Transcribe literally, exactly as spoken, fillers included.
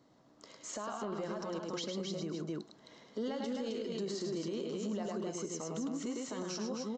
Ça, on le verra dans les prochaines vidéos. La durée de ce délai, vous la connaissez sans doute, c'est cinq jours